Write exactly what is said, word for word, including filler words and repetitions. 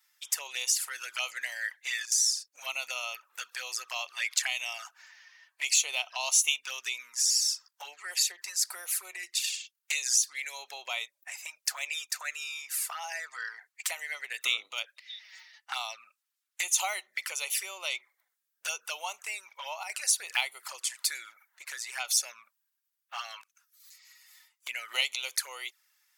veto list for the governor is one of the, the bills about like trying to make sure that all state buildings over a certain square footage is renewable by, I think, twenty twenty-five, or I can't remember the date, but um, it's hard because I feel like the the one thing, well, I guess with agriculture too, because you have some, um, you know, regulatory